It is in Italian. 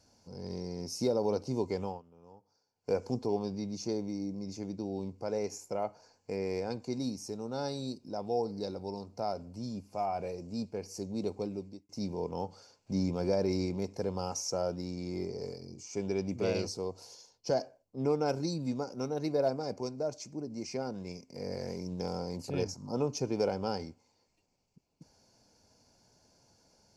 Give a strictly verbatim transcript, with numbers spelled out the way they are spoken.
eh, sia lavorativo che non, no? Eh, appunto, come ti dicevi, mi dicevi tu in palestra, eh, anche lì, se non hai la voglia e la volontà di fare, di perseguire quell'obiettivo, no? Di magari mettere massa, di eh, scendere di Vero. peso, cioè non arrivi, ma non arriverai mai, puoi andarci pure dieci anni eh, in, in Sì. palestra, ma non ci arriverai mai.